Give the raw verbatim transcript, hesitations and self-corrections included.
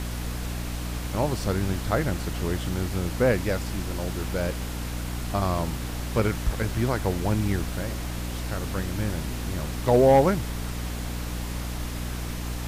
And all of a sudden, the tight end situation isn't as bad. Yes, he's an older vet, um, but it'd, it'd be like a one-year thing. Just kind of bring him in and, you know, go all in.